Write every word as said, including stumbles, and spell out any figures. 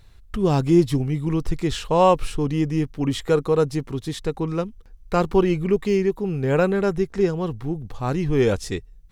একটু আগে জমিগুলো থেকে সব সরিয়ে দিয়ে পরিষ্কার করার যে প্রচেষ্টা করলাম, তারপর এগুলোকে এইরকম নেড়া নেড়া দেখলে আমার বুক ভারী হয়ে আছে।